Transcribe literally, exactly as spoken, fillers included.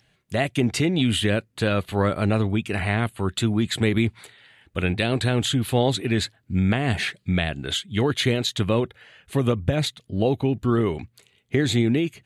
That continues yet uh, for another week and a half or two weeks maybe. But in downtown Sioux Falls, it is Mash Madness, your chance to vote for the best local brew. Here's a unique